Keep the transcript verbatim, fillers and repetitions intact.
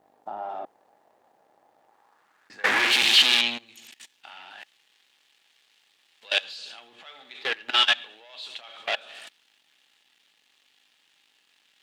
Uh, Richard King. Uh, bless. Uh, we probably won't get there tonight, but we'll also talk about